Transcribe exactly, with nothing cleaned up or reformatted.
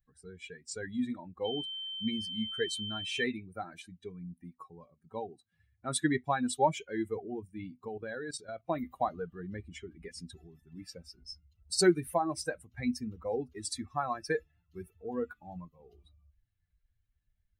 across those shades. So using it on gold means that you create some nice shading without actually dulling the color of the gold. Now I'm just going to be applying this wash over all of the gold areas, uh, applying it quite liberally, making sure that it gets into all of the recesses. So the final step for painting the gold is to highlight it with Auric Armor Gold.